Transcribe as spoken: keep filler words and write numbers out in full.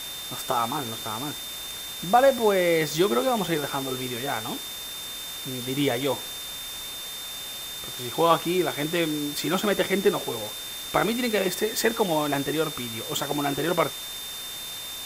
No estaba mal, no estaba mal. Vale, pues yo creo que vamos a ir dejando el vídeo ya, ¿no? Diría yo. Porque si juego aquí, la gente... Si no se mete gente, no juego. Para mí tiene que ser como el anterior vídeo. O sea, como el anterior partido.